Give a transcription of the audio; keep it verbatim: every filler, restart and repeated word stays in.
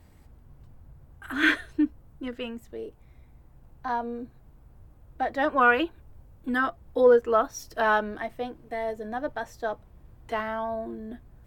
You're being sweet. Um, but don't worry, not all is lost. Um, I think there's another bus stop down